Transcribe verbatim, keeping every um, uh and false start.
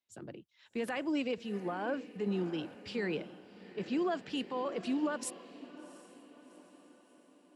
somebody. Because I believe if you love, then you lead, period. If you love people, if you love